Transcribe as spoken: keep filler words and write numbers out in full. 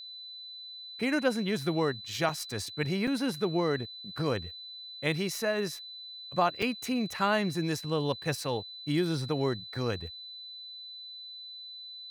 Peter doesn't use the word justice, but he uses the word good. And he says about eighteen times in this little epistle, he uses the word good.